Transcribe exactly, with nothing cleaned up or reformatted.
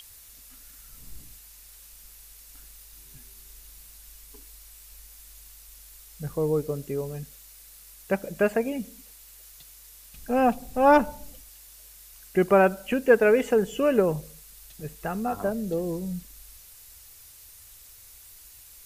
Mejor voy contigo, men. ¿Estás, ¿Estás aquí? ¡Ah! ¡Ah! Que el parachute atraviesa el suelo. Me están matando.